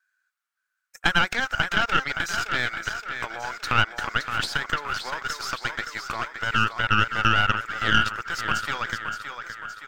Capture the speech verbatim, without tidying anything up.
And I gather, I gather, I mean, this has been a long time coming for Seiko as well. This is something that you've gotten better and better and better at over the years, but this must feel like it must feel like it must feel